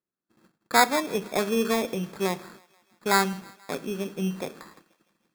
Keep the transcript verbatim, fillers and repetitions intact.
Carbon is everywhere in plants, plants, or even insects.